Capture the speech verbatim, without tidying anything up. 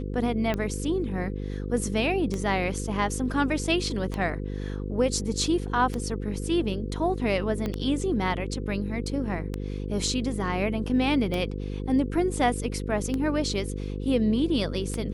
but had never seen her, was very desirous to have some conversation with her, which the chief officer perceiving, told her it was an easy matter to bring her to her, if she desired and commanded it, and the princess expressing her wishes, he immediately sent